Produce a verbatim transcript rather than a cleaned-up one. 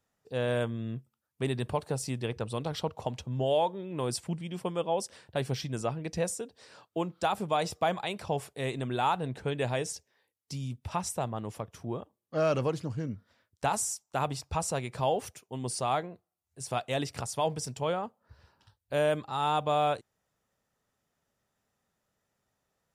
ähm, wenn ihr den Podcast hier direkt am Sonntag schaut, kommt morgen ein neues Food-Video von mir raus. Da habe ich verschiedene Sachen getestet. Und dafür war ich beim Einkauf äh, in einem Laden in Köln, der heißt die Pasta-Manufaktur. Ja, da wollte ich noch hin. Das, da habe ich Pasta gekauft und muss sagen, es war ehrlich krass. War auch ein bisschen teuer. Ähm, aber